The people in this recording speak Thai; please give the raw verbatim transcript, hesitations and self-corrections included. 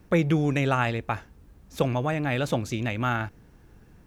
ไปดูในไลน์เลยปะส่งมาว่ายังไงแล้วส่งสีไหนมา